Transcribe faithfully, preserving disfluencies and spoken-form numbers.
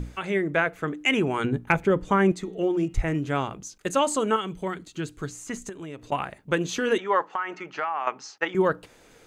not hearing back from anyone after applying to only ten jobs. It's also not important to just persistently apply, but ensure that you are applying to jobs that you are